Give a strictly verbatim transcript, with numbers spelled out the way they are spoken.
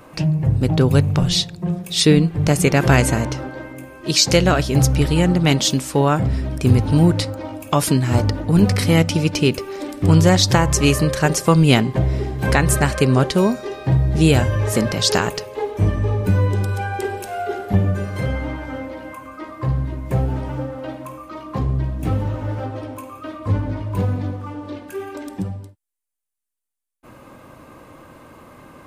mit Dorit Bosch. Schön, dass ihr dabei seid. Ich stelle euch inspirierende Menschen vor, die mit Mut, Offenheit und Kreativität unser Staatswesen transformieren. Ganz nach dem Motto: Wir sind der Staat.